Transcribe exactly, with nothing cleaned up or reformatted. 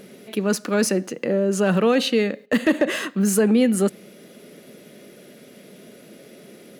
які вас просять за гроші взамін за